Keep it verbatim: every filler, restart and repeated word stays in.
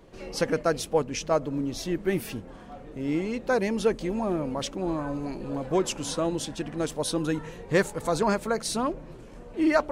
secretário de esporte do estado, do município, enfim. E teremos aqui uma, acho que uma, uma boa discussão no sentido de que nós possamos aí ref, fazer uma reflexão e